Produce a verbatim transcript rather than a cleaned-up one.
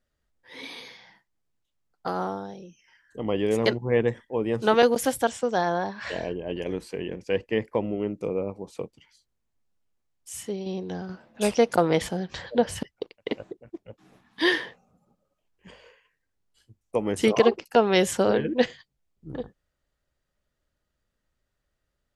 Ay, La mayoría es de las que mujeres odian no su... me gusta estar sudada. Ya, ya, ya lo sé, ya lo sé, es que es común en todas vosotras. Sí, no, creo que comezón, no sé. Sí, creo ¿Comezón? que comezón. ¿Eh? No.